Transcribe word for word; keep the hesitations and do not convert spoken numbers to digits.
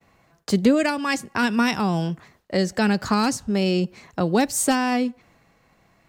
To do it on my on my own is going to cost me a website,